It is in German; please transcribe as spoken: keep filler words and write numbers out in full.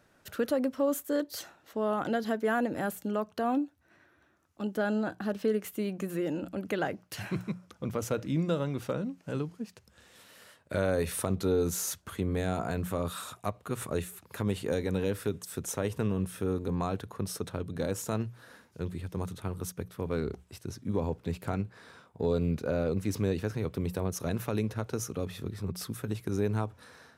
auf Twitter gepostet, vor anderthalb Jahren im ersten Lockdown. Und dann hat Felix die gesehen und geliked. Und was hat Ihnen daran gefallen, Herr Lobrecht? Äh, ich fand es primär einfach abgefahren. Ich kann mich äh, generell für, für Zeichnen und für gemalte Kunst total begeistern. Irgendwie, ich habe da mal totalen Respekt vor, weil ich das überhaupt nicht kann. Und äh, irgendwie ist mir, ich weiß gar nicht, ob du mich damals rein verlinkt hattest oder ob ich wirklich nur zufällig gesehen habe.